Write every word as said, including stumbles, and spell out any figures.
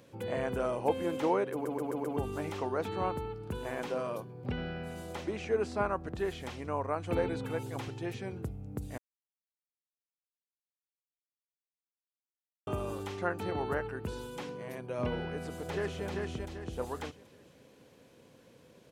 And uh, hope you enjoy it. It will Mexico restaurant. And uh, be sure to sign our petition. You know, Rancho Alegre is collecting a petition. And uh, Turntable Records. And uh, it's a petition that we're going to